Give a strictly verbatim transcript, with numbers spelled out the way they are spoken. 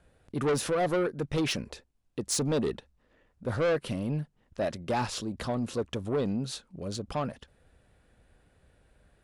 It was forever the patient. It submitted. The hurricane, that ghastly conflict of winds, was upon it.